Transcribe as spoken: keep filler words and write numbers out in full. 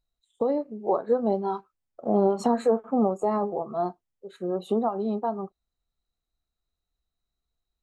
所以我认为呢，嗯，像是父母在我们就是寻找另一半的